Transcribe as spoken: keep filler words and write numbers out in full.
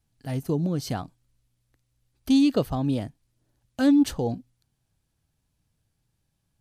来做默想。第一个方面，恩宠。